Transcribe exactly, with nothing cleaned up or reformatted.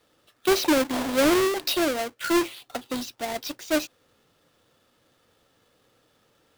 This may be the only material proof of these birds' existence.